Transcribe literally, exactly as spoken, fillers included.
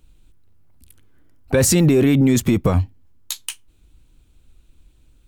Person dey read newspaper.